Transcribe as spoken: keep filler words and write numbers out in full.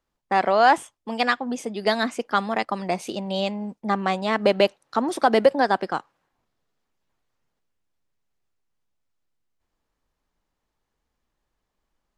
Terus mungkin aku bisa juga ngasih kamu rekomendasi ini namanya bebek. Kamu suka bebek nggak tapi Kak?